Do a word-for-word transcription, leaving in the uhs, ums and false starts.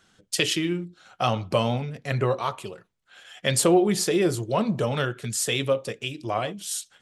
tissue, um, bone, and or ocular. And so what we say is one donor can save up to eight lives